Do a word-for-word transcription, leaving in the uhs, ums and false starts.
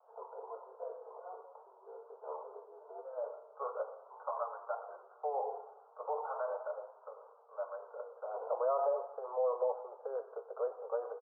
something which is equivalent to uh, the dome that you see there. But I can't remember exactly. Before, before the pandemic, I think, from memory. But, uh, and we are getting to see more and more from the series because the great engravers